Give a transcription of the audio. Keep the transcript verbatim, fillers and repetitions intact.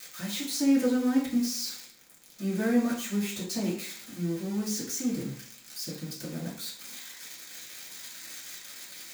I should say that a likeness you very much wish to take, and will always succeed in, said Mister Lennox.